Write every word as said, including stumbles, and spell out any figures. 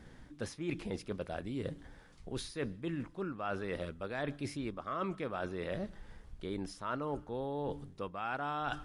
तस्वीर खींच के बता दी है, उससे बिल्कुल वाज़े है, बगैर किसी इबहाम के वाज़े है कि इंसानों को दोबारा